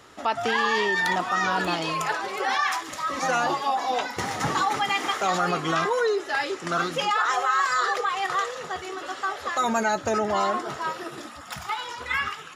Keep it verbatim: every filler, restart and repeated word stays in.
Kapatid na panganay. Isa. Oo. Tao man maglaro. Siya awa. Maira. Tadi matataw. Tao man natulungan.